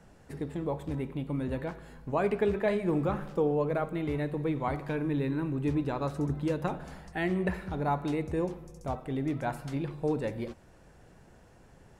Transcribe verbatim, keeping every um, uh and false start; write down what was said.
Description box में देखने को मिल जाएगा। वाइट कलर का ही दूंगा, तो अगर आपने लेना है तो भाई वाइट कलर में ले लेना, मुझे भी ज़्यादा सूट किया था एंड अगर आप लेते हो तो आपके लिए भी बेस्ट डील हो जाएगी।